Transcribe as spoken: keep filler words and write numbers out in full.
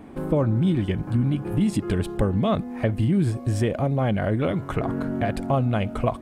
four million unique visitors per month have used the online alarm clock at online clock